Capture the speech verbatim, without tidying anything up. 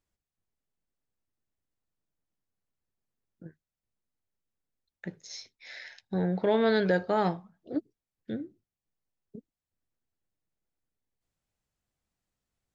응, 그치. 어, 그러면은 내가, 응? 응?